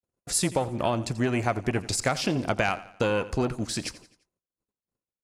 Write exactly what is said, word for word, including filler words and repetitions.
Sue Bolton on to really have a bit of discussion about the political situation